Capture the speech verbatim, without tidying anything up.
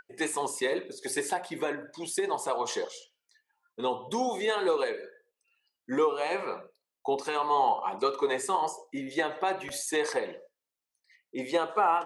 est essentiel parce que c'est ça qui va le pousser dans sa recherche. Maintenant, d'où vient le rêve? Le rêve, contrairement à d'autres connaissances, il ne vient pas du sechel. Il ne vient pas